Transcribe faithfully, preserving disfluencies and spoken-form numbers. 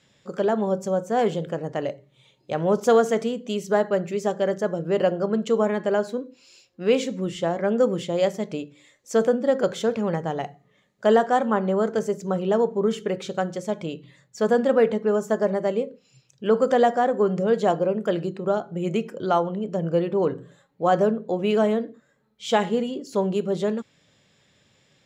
लोककला महोत्सवाचं आयोजन करण्यात आलं आहे। या महोत्सवासाठी तीस बाय पंचवीस आकाराचा भव्य रंगमंच उभारण्यात आला असून वेशभूषा रंगभूषा यासाठी स्वतंत्र कक्ष ठेवण्यात आला आहे। कलाकार मान्यवर तसेच महिला व पुरुष प्रेक्षकांच्यासाठी स्वतंत्र बैठक व्यवस्था करण्यात आली। लोककलाकार गोंधळ जागरण कलगीतुरा भेदिक लावणी धनगरी ढोल वादन ओवी गायन शाहिरी सोंगी भजन